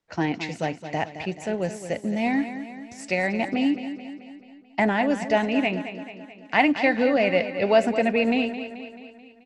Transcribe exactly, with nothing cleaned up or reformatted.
client, she's like, that pizza was sitting there staring at me and I was done eating. I didn't care who ate it. It wasn't going to be me.